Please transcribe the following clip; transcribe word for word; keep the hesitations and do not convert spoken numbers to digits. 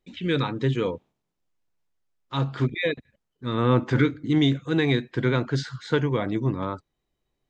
시키면 안 되죠. 아, 그게 어, 들어, 이미 은행에 들어간 그 서- 서류가 아니구나.